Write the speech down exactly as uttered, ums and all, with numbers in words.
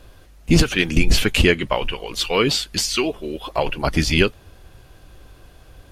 Dieser für den Linksverkehr gebaute Rolls-Royce ist so hoch automatisiert,